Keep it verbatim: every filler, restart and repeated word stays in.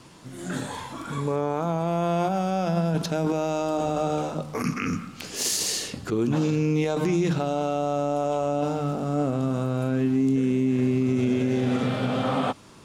Madhava Kunya Vihari